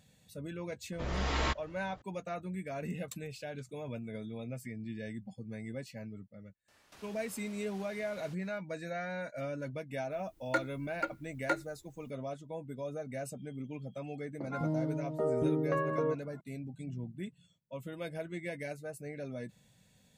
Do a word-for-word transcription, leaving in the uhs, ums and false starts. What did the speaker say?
सभी लोग अच्छे होंगे। और मैं आपको बता दूं कि गाड़ी अपने स्टार्ट इसको मैं बंद कर लूँ वरना सीएनजी जाएगी बहुत महंगी भाई, छियानवे रुपए में। तो भाई सीन ये हुआ कि यार अभी ना बज रहा है लगभग ग्यारह और मैं अपनी गैस वैस को फुल करवा चुका हूँ बिकॉज यार गैस अपने बिल्कुल खत्म हो गई थी। मैंने बताया भी था आपसे रिजर्व गैस में कल मैंने भाई तीन बुकिंग झोंक दी और फिर मैं घर भी गया, गैस वैस नहीं डलवाई।